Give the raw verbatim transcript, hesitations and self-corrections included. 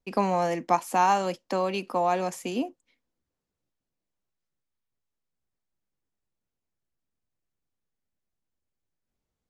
y como del pasado histórico o algo así.